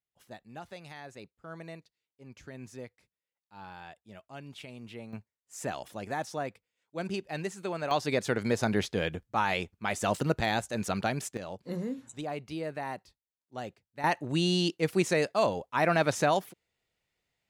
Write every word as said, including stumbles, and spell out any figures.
that nothing has a permanent, intrinsic, uh, you know, unchanging self. Like that's like when people, and this is the one that also gets sort of misunderstood by myself in the past and sometimes still, mm-hmm. the idea that like that we, if we say, oh, I don't have a self,